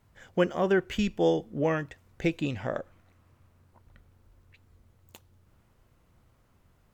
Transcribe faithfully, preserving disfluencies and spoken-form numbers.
when other people weren't picking her.